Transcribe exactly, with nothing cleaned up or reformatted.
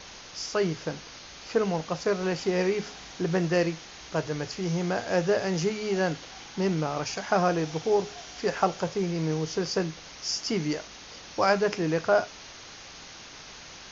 صيفا. فيلم قصير لشريف البندري قدمت فيهما أداء جيدا مما رشحها للظهور في حلقتين من مسلسل ستيفيا. وعادت للقاء